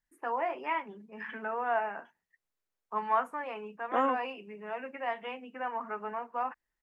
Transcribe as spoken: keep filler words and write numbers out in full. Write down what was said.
سواء يعني اللي هو هم اصلا يعني فاهمة اللي هو اه. ايه بيشغلوا كده اغاني كده مهرجانات بقى